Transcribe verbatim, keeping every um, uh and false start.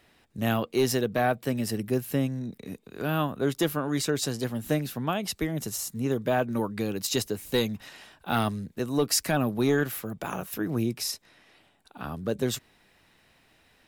Now, is it a bad thing? Is it a good thing? Well, there's different research says different things. From my experience, it's neither bad nor good. It's just a thing. Um, it looks kind of weird for about three weeks, um, but there's